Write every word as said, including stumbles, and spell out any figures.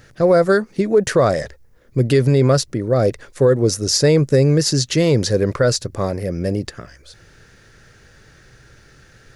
However, he would try it. McGivney must be right, for it was the same thing Missus James had impressed upon him many times.